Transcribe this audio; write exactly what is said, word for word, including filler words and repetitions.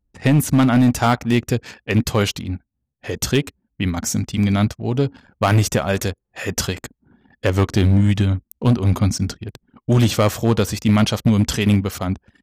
Hensmann an den Tag legte, enttäuschte ihn. Hedrick, wie Max im Team genannt wurde, war nicht der alte Hedrick. Er wirkte müde und unkonzentriert. Ulich war froh, dass sich die Mannschaft nur im Training befand.